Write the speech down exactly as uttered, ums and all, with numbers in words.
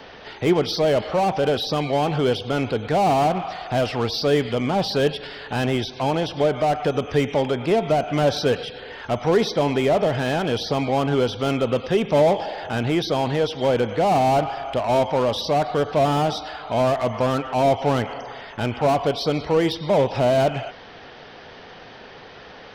He would say a prophet is someone who has been to God, has received a message, and he's on his way back to the people to give that message. A priest, on the other hand, is someone who has been to the people, and he's on his way to God to offer a sacrifice or a burnt offering. And prophets and priests both had